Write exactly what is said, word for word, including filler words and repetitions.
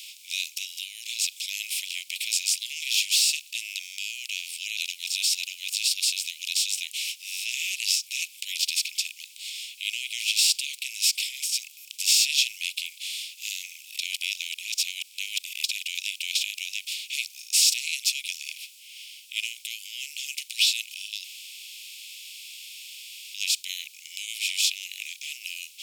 Well, the Lord has a plan for you, because as long as you sit in the mode of, what, I don't worth this, I don't worth this, this is there, what else is there, that is, that breeds discontentment. You know, you're just stuck in this constant decision-making. Um, do I leave? That's how I, do I leave? Do I leave? Do I stay? Do I leave? Hey, stay until you leave. You know, go one hundred percent all. Holy Spirit moves you somewhere, and I, I know